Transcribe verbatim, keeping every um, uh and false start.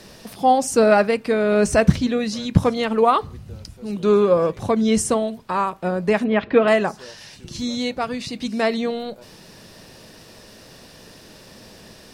En France, euh, avec euh, sa trilogie Première Loi, donc de euh, Premier Sang à euh, Dernière Querelle, qui est paru chez Pygmalion